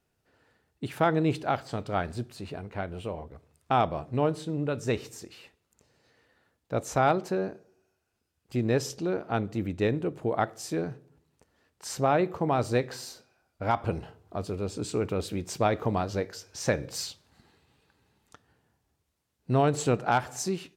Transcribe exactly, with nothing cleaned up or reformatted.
Ich fange nicht achtzehnhundertdreiundsiebzig an, keine Sorge, aber neunzehnhundertsechzig, da zahlte die Nestle an Dividende pro Aktie zwei Komma sechs Rappen, also das ist so etwas wie zwei Komma sechs Cent. neunzehnhundertachtzig